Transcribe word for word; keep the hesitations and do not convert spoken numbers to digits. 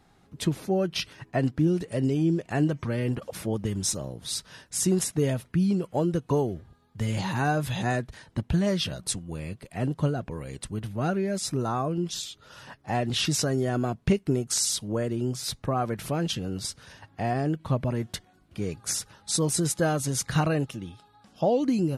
to forge and build a name and a brand for themselves. Since they have been on the go, they have had the pleasure to work and collaborate with various lounges and Shisanyama picnics, weddings, private functions, and corporate gigs. Soul Sisters is currently holding